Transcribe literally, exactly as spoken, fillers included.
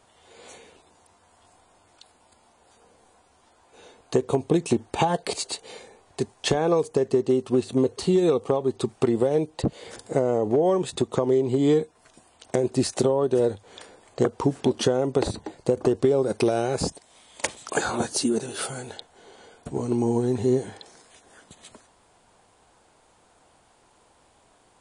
They completely packed the channels that they did with material, probably to prevent uh, worms to come in here and destroy their their pupal chambers that they built at last. Oh, let's see whether we find one more in here.